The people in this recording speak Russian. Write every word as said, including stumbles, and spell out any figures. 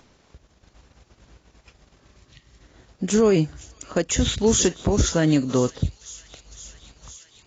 джой хочу слушать пошлый анекдот